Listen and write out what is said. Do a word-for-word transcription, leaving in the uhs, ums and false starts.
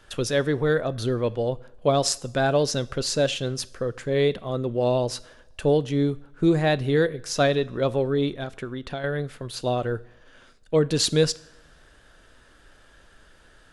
'Twas everywhere observable, whilst the battles and processions portrayed on the walls told you who had here excited revelry after retiring from slaughter, or dismissed